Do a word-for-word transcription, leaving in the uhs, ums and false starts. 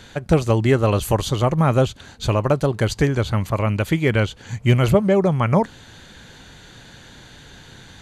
Actes del Dia de les Forces Armades celebrat al Castell de Sant Ferran de Figueres i on es van veure menors